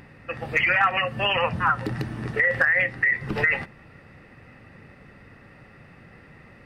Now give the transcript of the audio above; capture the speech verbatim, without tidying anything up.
Porque yo hablo todos los lados de esa gente.